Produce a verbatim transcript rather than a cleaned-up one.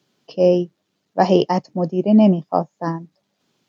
کی و هیئت مدیره نمیخواستند.